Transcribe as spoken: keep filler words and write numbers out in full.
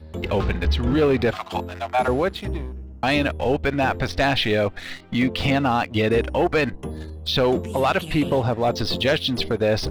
open. It's really difficult, and no matter what you do, try and open that pistachio, you cannot get it open. So a lot of people have lots of suggestions for this.